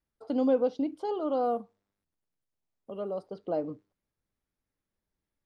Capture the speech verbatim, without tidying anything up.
du nochmal über Schnitzel oder, oder lass das bleiben?